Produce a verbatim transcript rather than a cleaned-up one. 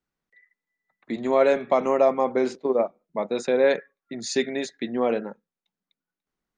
Pinuaren panorama belztu da, batez ere insignis pinuarena.